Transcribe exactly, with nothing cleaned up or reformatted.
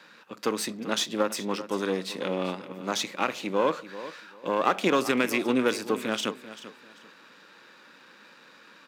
ktorú si naši diváci môžu pozrieť v našich archívoch. Aký je rozdiel medzi Univerzitou finančného